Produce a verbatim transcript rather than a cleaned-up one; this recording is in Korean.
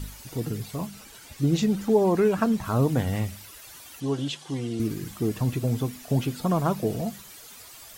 보도에서 민심 투어를 한 다음에 유월 이십구일 그 정치 공석 공식 선언하고